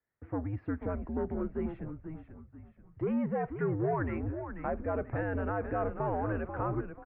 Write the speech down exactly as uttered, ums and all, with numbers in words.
For research on globalization. Days after warning, I've got a pen and I've got a phone, and if Congress...